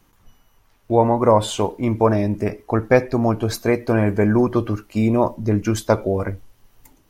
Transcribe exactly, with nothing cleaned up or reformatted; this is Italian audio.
Uomo grosso, imponente, col petto molto stretto nel velluto turchino del Giustacuore.